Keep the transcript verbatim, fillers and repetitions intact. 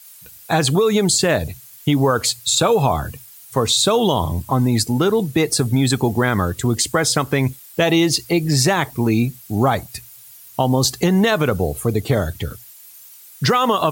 As William said, he works so hard for so long on these little bits of musical grammar to express something that is exactly right, almost inevitable for the character. Drama, of